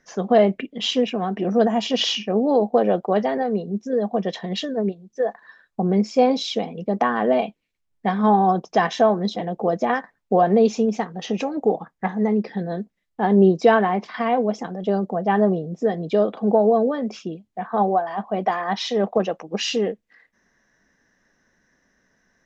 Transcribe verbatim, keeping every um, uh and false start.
词汇比是什么，比如说它是食物或者国家的名字或者城市的名字，我们先选一个大类，然后假设我们选的国家，我内心想的是中国，然后那你可能呃你就要来猜我想的这个国家的名字，你就通过问问题，然后我来回答是或者不是。